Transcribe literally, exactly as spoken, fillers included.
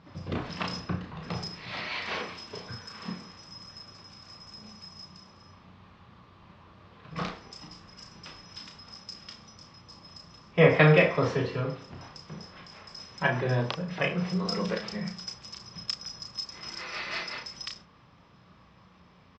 Here, come get closer to him. I'm gonna fight with him a little bit here.